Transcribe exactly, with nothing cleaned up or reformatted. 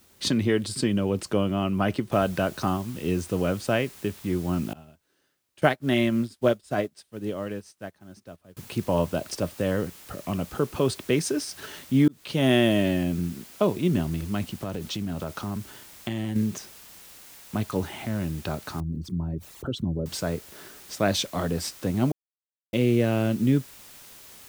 Here, just so you know what's going on, mikey pod dot com is the website. If you want uh, track names, websites for the artists, that kind of stuff, I keep all of that stuff there per, on a per post basis. You can oh email me mikeypod at gmail dot com, and michael heron dot com is my personal website slash artist thing. I'm a uh, new